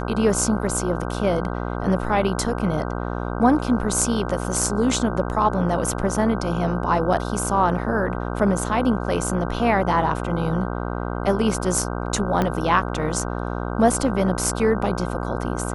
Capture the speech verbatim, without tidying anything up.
idiosyncrasy of the kid and the pride he took in it, one can perceive that the solution of the problem that was presented to him by what he saw and heard from his hiding place in the pear that afternoon, at least as to one of the actors, must have been obscured by difficulties.